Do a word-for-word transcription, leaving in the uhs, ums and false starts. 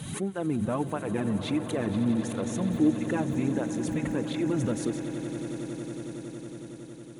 fundamental para garantir que a administração pública atenda às expectativas da sociedade.